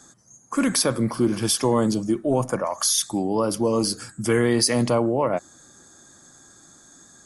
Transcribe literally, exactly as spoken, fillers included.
Critics have included historians of the Orthodox school as well as various anti-war activists.